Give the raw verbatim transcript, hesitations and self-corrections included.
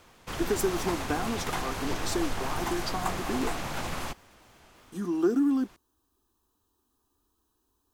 Because there was no balanced argument to say why they're trying to do it. You literally